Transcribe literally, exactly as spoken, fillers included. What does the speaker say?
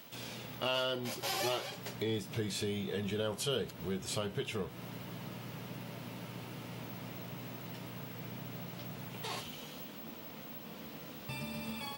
and that is P C Engine L T with the same picture on.